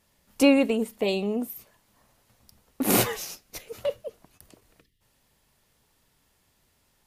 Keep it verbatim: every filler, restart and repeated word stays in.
do these things.